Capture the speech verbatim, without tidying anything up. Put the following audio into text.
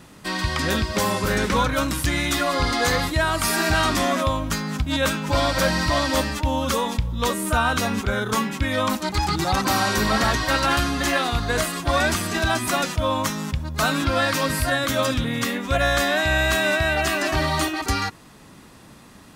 El pobre gorrioncillo de ella se enamoró, y el pobre como pudo los alambres rompió. La malvada calandria después que la sacó, tan luego se vio libre.